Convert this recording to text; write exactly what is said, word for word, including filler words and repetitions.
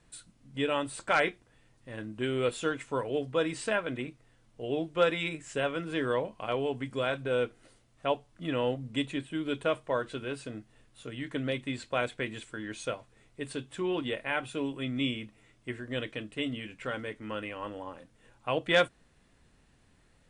get on Skype and do a search for Old Buddy seventy, Old Buddy seventy. I will be glad to help, you know, get you through the tough parts of this, and so you can make these splash pages for yourself. It's a tool you absolutely need if you're going to continue to try and make money online. I hope you have